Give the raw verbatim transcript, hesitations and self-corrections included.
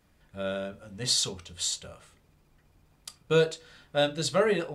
uh, and this sort of stuff. But um, there's very little